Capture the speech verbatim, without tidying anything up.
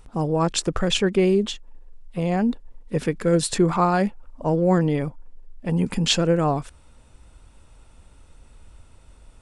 I'll watch the pressure gauge, and if it goes too high, I'll warn you, and you can shut it off.